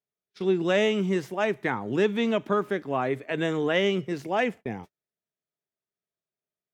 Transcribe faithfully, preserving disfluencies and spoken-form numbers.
actually laying his life down, living a perfect life, and then laying his life down.